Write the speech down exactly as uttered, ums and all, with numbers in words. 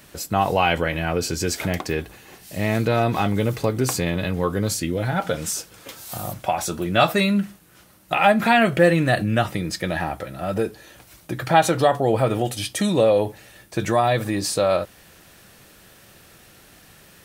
It's not live right now. This is disconnected. And um, I'm going to plug this in and we're going to see what happens. Uh, possibly nothing. I'm kind of betting that nothing's going to happen. Uh, the, the capacitive dropper will have the voltage too low to drive these... Uh,